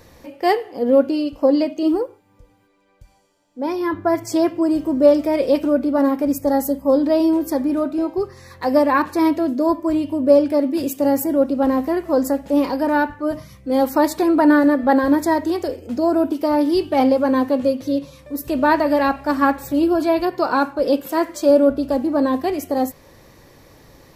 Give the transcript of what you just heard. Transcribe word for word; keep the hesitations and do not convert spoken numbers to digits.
कर रोटी खोल लेती हूँ। मैं यहाँ पर छह पूरी को बेलकर एक रोटी बनाकर इस तरह से खोल रही हूँ सभी रोटियों को। अगर आप चाहें तो दो पूरी को बेलकर भी इस तरह से रोटी बनाकर खोल सकते हैं। अगर आप फर्स्ट टाइम बनाना बनाना चाहती हैं तो दो रोटी का ही पहले बनाकर देखिए। उसके बाद अगर आपका हाथ फ्री हो जाएगा तो आप एक साथ छह रोटी का भी बनाकर इस तरह से